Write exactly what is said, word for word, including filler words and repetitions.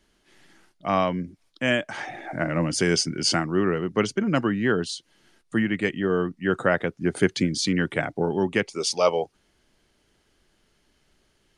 Um, and I don't want to say this and sound rude, but it's been a number of years for you to get your your crack at the fifteen senior cap, or or get to this level.